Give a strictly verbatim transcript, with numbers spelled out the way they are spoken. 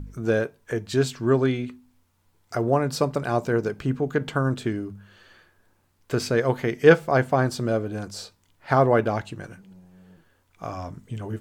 that it just really, I wanted something out there that people could turn to to say, okay, if I find some evidence, how do I document it? Um, you know, we've